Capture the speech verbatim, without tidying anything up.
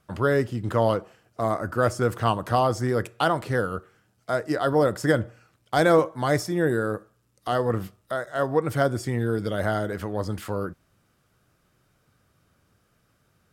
a break. You can call it uh, aggressive kamikaze. Like, I don't care. Uh, yeah, I really don't. Because again, I know my senior year, I would have, I, I wouldn't have had the senior year that I had if it wasn't for